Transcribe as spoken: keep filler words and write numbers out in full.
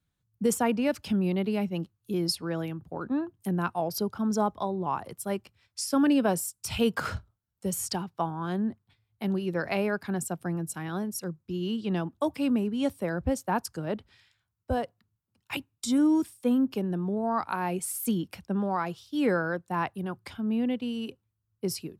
This idea of community, I think, is really important. And that also comes up a lot. It's like so many of us take this stuff on and we either A, are kind of suffering in silence, or B, you know, okay, maybe a therapist, that's good. But I do think, and the more I seek, the more I hear that, you know, community is huge.